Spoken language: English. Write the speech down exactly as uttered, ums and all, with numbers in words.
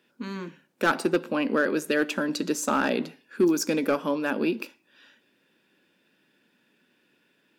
mm. got to the point where it was their turn to decide who was going to go home that week.